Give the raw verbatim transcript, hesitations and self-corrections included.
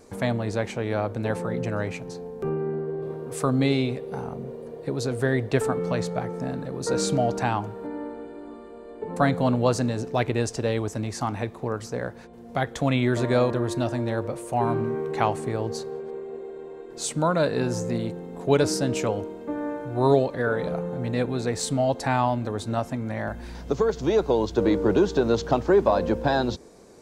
The family's actually uh, been there for eight generations. For me, um, it was a very different place back then. It was a small town. Franklin wasn't as, like it is today with the Nissan headquarters there. Back twenty years ago, there was nothing there but farm cow fields. Smyrna is the quintessential rural area. I mean, it was a small town, there was nothing there. The first vehicles to be produced in this country by Japan's